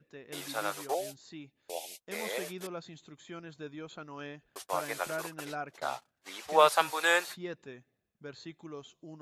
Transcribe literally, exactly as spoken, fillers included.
el diluvio en sí. Hemos seguido las instrucciones de Dios a Noé para entrar en el arca. 이 부와 삼 부는 versículos uno